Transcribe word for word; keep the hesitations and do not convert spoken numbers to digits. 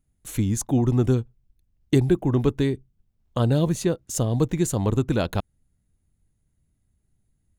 Fees കൂടുന്നത് എന്റെ കുടുംബത്തെ അനാവശ്യ സാമ്പത്തിക സമ്മർദ്ദത്തിലാക്കാം.